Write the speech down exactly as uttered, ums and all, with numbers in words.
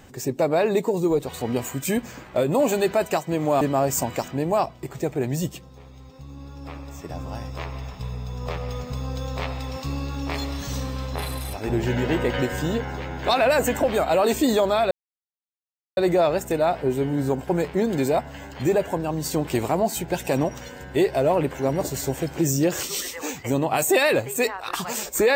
que c'est pas mal, les courses de voitures sont bien foutues. Euh, non, je n'ai pas de carte mémoire. Démarrer sans carte mémoire, écoutez un peu la musique. C'est la vraie. Regardez le générique avec les filles. Oh là là, c'est trop bien. Alors les filles, il y en a. Là. Les gars, restez là, je vous en promets une déjà, dès la première mission qui est vraiment super canon. Et alors les programmeurs se sont fait plaisir. Ils en ont... Ah c'est elle, c'est ah, c'est elle.